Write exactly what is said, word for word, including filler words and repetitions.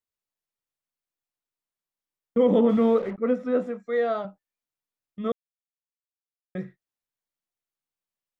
No, no, con esto ya se fue a... No,